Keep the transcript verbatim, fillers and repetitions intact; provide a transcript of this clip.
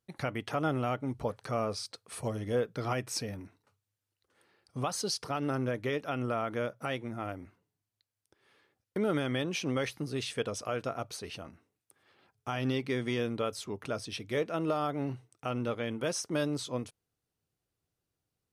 Kapitalanlagen-Podcast Folge dreizehn. Was ist dran an der Geldanlage Eigenheim? Immer mehr Menschen möchten sich für das Alter absichern. Einige wählen dazu klassische Geldanlagen, andere Investments und